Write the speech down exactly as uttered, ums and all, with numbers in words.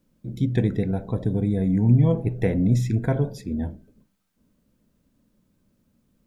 I titoli della categoria junior e tennis in carrozzina.